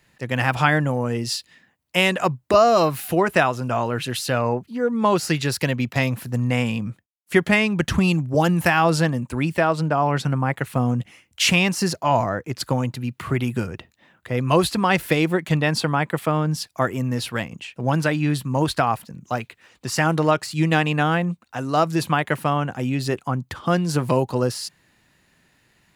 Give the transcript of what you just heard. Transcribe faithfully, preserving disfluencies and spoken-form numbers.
They're going to have higher noise. And above four thousand dollars or so, you're mostly just going to be paying for the name. If you're paying between one thousand dollars and three thousand dollars on a microphone, chances are it's going to be pretty good. Okay, most of my favorite condenser microphones are in this range. The ones I use most often, like the Sound Deluxe U ninety-nine. I love this microphone. I use it on tons of vocalists.